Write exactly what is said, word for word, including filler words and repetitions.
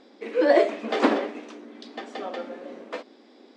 I smell the lemon.